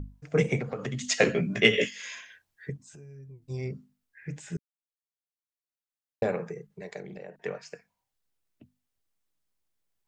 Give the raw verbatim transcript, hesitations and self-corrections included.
プレイができちゃうんで、普通に、普通なので、なんかみんなやってましたよ。